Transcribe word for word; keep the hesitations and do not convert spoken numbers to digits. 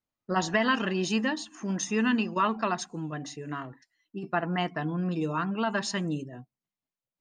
Les veles rígides funcionen igual que les convencionals i permeten un millor angle de cenyida.